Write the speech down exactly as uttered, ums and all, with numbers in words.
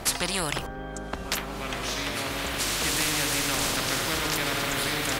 superiori.